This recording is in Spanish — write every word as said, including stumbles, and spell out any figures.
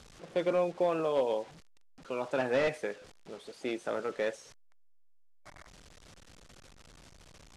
fue con, con, los, con los tres D S. No sé si sabes lo que es.